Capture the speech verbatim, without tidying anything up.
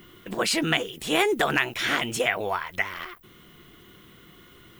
不是每天都能看见我的。